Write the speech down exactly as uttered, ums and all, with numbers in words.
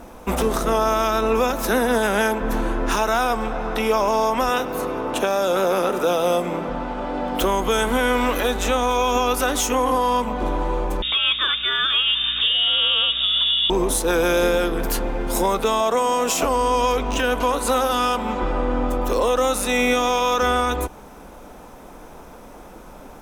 تو خلوتم حرم قیامت کردم، تو بهم اجازه شم دوست خدا رو شکر که بازم تو رو زیارت